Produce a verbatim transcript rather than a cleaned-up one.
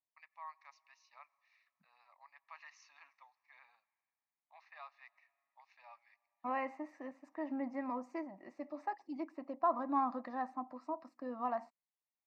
on n'est pas un cas spécial, euh, on n'est pas les seuls, donc euh, on fait avec, on fait avec. Ouais, c'est ce c'est ce que je me dis moi aussi. C'est pour ça que je t'ai dit que c'était pas vraiment un regret à cent pour cent parce que voilà,